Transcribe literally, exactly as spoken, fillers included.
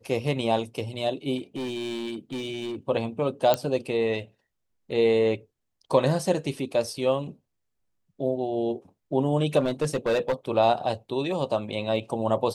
Qué genial, qué genial. Y, y, y por ejemplo, el caso de que eh, con esa certificación u- uno únicamente se puede postular a estudios o también hay como una